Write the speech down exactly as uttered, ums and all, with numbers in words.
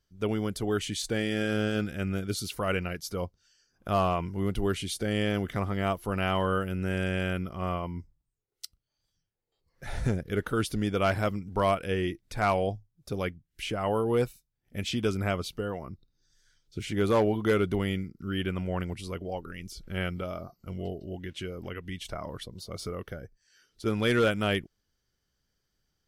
Then we went to where she's staying, and then, this is Friday night still. Um, we went to where she's staying. We kind of hung out for an hour, and then um, it occurs to me that I haven't brought a towel to like shower with, and she doesn't have a spare one. So she goes, "Oh, we'll go to Duane Reade in the morning, which is like Walgreens, and uh, and we'll we'll get you like a beach towel or something." So I said, "Okay." So then later that night,